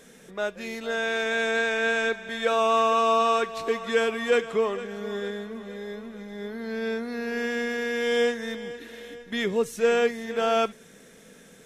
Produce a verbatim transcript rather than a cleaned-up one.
مدینه بیا که گریه کنیم بی حسینم